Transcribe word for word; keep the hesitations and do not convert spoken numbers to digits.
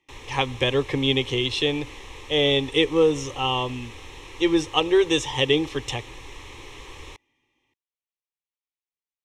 have better communication, and it was um, it was under this heading for tech.